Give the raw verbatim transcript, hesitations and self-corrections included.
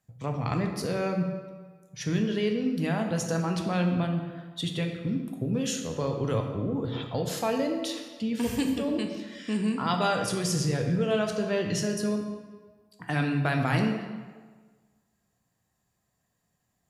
Braucht man auch nicht äh, schönreden, ja, dass da manchmal man sich denkt, hm, komisch, aber oder oh, auffallend, die Verbindung. mhm. Aber so ist es ja überall auf der Welt, ist halt so. Ähm, beim Wein